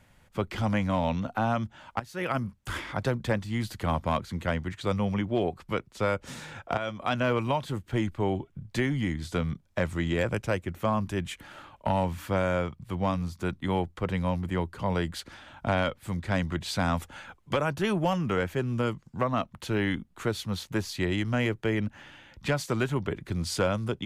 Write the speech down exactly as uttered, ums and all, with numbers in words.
for coming on. Um, I say I'm. I don't tend to use the car parks in Cambridge because I normally walk, but uh, um, I know a lot of people do use them every year. They take advantage of uh, the ones that you're putting on with your colleagues uh, from Cambridge South. But I do wonder if in the run-up to Christmas this year you may have been just a little bit concerned that